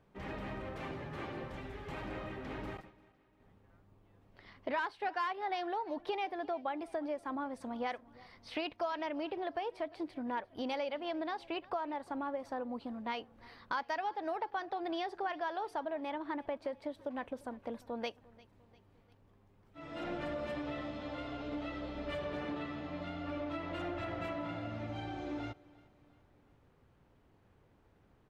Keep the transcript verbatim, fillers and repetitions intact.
రాష్ట్ర కార్యాలయంలో ముఖ్య నేతలతో బండి సంజయ్ సమావేశమయ్యారు. స్ట్రీట్ కార్నర్ మీటింగులపై చర్చించనున్నారు. ఈ నెల ఇరవై ఎనిమిదిన స్ట్రీట్ కార్నర్ సమావేశాలు ముగియనున్నాయి. ఆ తర్వాత నూట పంతొమ్మిది నియోజకవర్గాల్లో సభల నిర్వహణపై చర్చిస్తున్నట్లు తెలుస్తోంది.